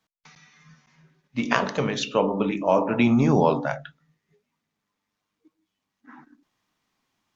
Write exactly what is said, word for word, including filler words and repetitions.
The alchemist probably already knew all that.